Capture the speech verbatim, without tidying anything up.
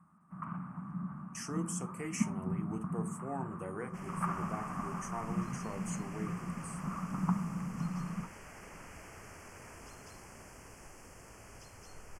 Troops occasionally would perform directly from the back of their traveling trucks or wagons.